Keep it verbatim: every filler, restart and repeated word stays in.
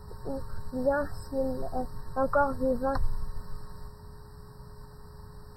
ou bien s'il est encore vivant.